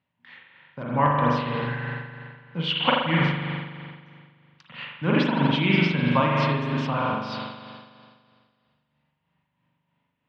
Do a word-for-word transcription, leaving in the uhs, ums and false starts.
that Mark does here. It's quite beautiful. Notice that when Jesus invites his disciples,